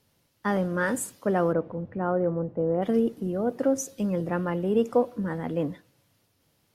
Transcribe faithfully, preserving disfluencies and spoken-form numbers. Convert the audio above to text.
Además, colaboró con Claudio Monteverdi y otros en el drama lírico "Maddalena".